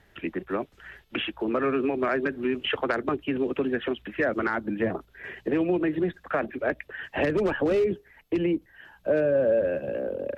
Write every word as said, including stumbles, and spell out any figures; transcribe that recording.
في لي ديبلوم باش يكون مالوريزمون ما باش ياخذ على البنك كيلزم اوتوريزاسيون سبيسيال من عند الجامعه. هذه امور ما يلزمش تتقال. هذوما حوايج اللي آه